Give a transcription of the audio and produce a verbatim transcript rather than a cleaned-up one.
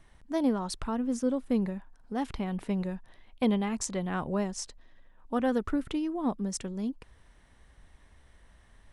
Then he lost part of his little finger, left-hand finger, in an accident out west. What other proof do you want, Mister Link?"